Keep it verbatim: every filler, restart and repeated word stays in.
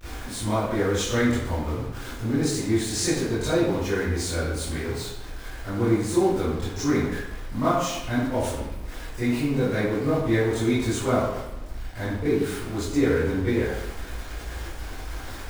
This might be a restraint upon them. The minister used to sit at the table during his servants' meals, and would exhort them to drink much and often, thinking that they would not be able to eat as well, and beef was dearer than beer.